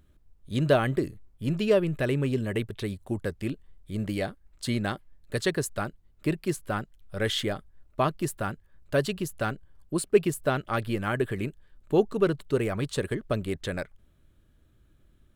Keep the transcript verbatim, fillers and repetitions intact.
இந்த ஆண்டு இந்தியாவின் தலைமையில் நடைபெற்ற இக்கூட்டத்தில் இந்தியா, சீனா, Kazakhstan, Kyrgyzstan, Russia, Pakistan, Tajikistan, Uzbekistan ஆகிய நாடுகளின் போக்குவரத்துத் துறை அமைச்சர்கள் பங்கேற்றனர்.